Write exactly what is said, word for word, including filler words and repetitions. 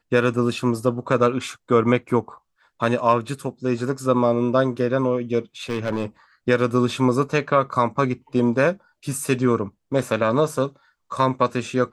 Yaratılışımızda bu kadar ışık görmek yok. Hani avcı toplayıcılık zamanından gelen o yar- şey hani yaratılışımızı tekrar kampa gittiğimde hissediyorum. Mesela nasıl kamp ateşi